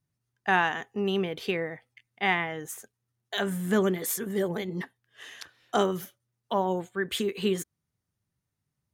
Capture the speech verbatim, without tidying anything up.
uh, Nemid here as a villainous villain of all repute. He's